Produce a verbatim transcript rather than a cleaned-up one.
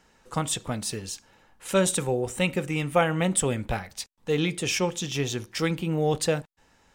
consequences. First of all, think of the environmental impact. They lead to shortages of drinking water,